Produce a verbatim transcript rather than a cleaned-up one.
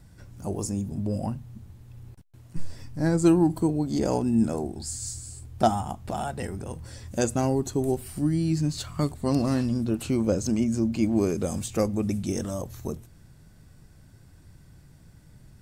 I wasn't even born. As Naruto will yell, no, stop. Ah, there we go. As Naruto will freeze and shock for learning the truth, as Mizuki would um struggle to get up with